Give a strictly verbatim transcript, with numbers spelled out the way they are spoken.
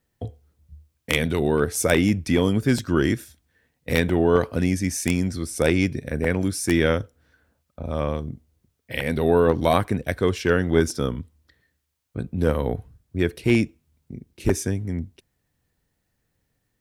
and or Saeed dealing with his grief, and or uneasy scenes with Saeed and Ana Lucia, um, and or Locke and Echo sharing wisdom. But no, we have Kate kissing and